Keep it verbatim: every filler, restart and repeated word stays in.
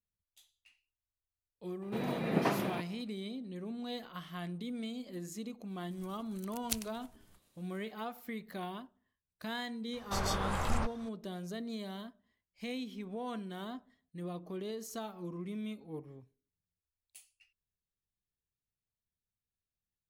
Orurimi rw'ekiswahili ni rumwe aha ndimi ezirikumanywa munonga omuri Africa kandi abantu b'omu Tanzania haihi boona nibakoresa orurimi oru.